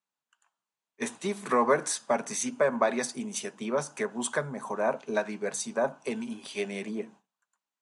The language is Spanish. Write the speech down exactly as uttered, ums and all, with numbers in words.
Steve Roberts participa en varias iniciativas que buscan mejorar la diversidad en ingeniería.